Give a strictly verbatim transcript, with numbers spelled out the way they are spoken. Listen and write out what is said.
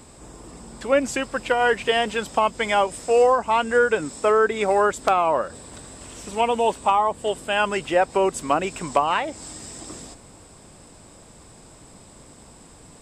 Twin supercharged engines pumping out four hundred thirty horsepower. This is one of the most powerful family jet boats money can buy.